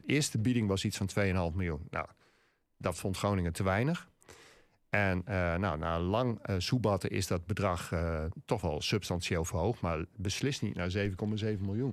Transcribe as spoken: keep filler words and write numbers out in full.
De eerste bieding was iets van twee komma vijf miljoen. Nou, dat vond Groningen te weinig. En uh, nou, na lang uh, soebatten is dat bedrag uh, toch wel substantieel verhoogd, maar beslist niet naar zeven komma zeven miljoen.